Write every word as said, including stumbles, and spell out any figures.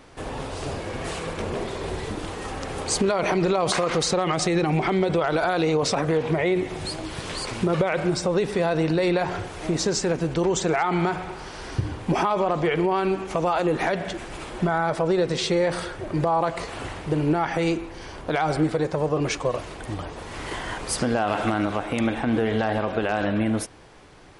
بسم الله والحمد لله والصلاة والسلام على سيدنا محمد وعلى آله وصحبه أجمعين. ما بعد، نستضيف في هذه الليلة في سلسلة الدروس العامة محاضرة بعنوان فضائل الحج مع فضيلة الشيخ مبارك بن الناحي العازمي، فليتفضل مشكورا. بسم الله الرحمن الرحيم. الحمد لله رب العالمين.